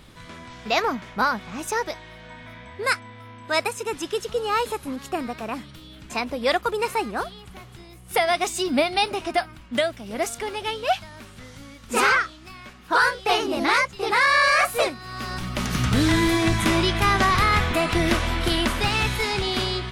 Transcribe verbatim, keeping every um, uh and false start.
でももう大丈夫。ま、私が直々に挨拶に来たんだからちゃんと喜びなさいよ。騒がしい面々だけどどうかよろしくお願いね。じゃあ本編で待ってまーす。移り変わってく